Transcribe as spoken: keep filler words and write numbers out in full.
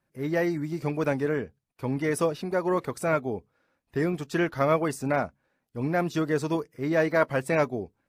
에이아이 위기 경보 단계를 경계에서 심각으로 격상하고 대응 조치를 강화하고 있으나 영남 지역에서도 에이아이가 발생하고